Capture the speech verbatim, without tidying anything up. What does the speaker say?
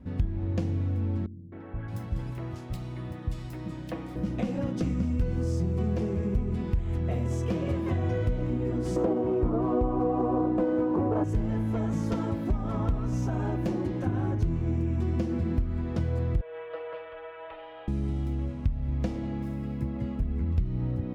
Eu disse, és que veio, Senhor, com prazer faço a vossa vontade.